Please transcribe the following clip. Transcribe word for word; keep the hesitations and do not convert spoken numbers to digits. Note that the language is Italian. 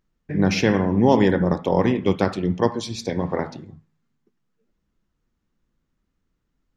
Nascevano nuovi laboratori dotati di un proprio sistema operativo.